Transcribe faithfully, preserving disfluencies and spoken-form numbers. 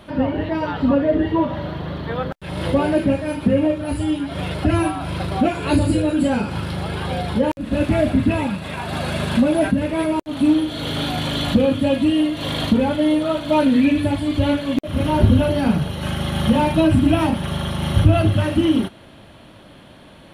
Sebagai berikut penegakan demokrasi dan hak asasi manusia yang sebagai bidang menyediakan waktu berjanji berani melakukan hilirisasi dan untuk benar-benarnya yang ke sembilan berjanji